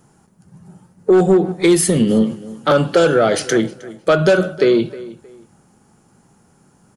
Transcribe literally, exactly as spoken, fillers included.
ਉਹ ਇਸ ਨੂੰ ਅੰਤਰਰਾਸ਼ਟਰੀ ਪੱਧਰ ਤੇ